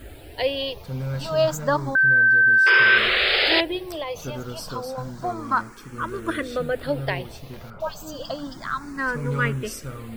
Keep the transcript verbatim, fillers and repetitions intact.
ꯑꯩ ꯌꯨ ꯑꯦꯁꯗ ꯗ꯭ꯔꯥꯏꯚꯤꯡ ꯂꯥꯏꯁꯦꯟꯁꯀꯤ ꯊꯧꯑꯣꯡ ꯄꯨꯝꯕ ꯑꯃꯨꯛ ꯍꯟꯕ ꯃꯊꯧ ꯇꯥꯏ꯫ ꯃꯁꯤ ꯑꯩ ꯌꯥꯝꯅ ꯅꯨꯡꯉꯥꯏꯇꯦ꯫